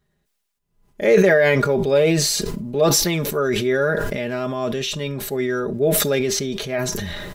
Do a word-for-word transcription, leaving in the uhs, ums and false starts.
Hey there, Anko Blaze. Bloodstained Fur here, and I'm auditioning for your Wolf Legacy cast.